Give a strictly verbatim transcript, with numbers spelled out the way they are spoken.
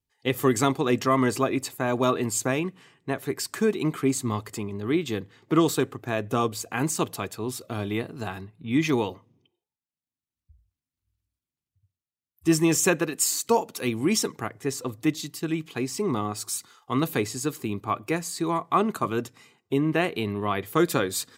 If, for example, a drama is likely to fare well in Spain, Netflix could increase marketing in the region, but also prepare dubs and subtitles earlier than usual. Disney has said that it stopped a recent practice of digitally placing masks on the faces of theme park guests who are uncovered in their in-ride photos.